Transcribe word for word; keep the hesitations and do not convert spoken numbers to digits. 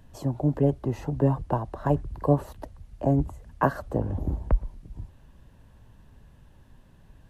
Version complète de Schubert par Breitkopf and Hartel.